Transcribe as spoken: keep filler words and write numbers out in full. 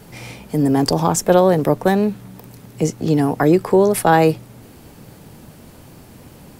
in the mental hospital in Brooklyn. Is, you know, are you cool if I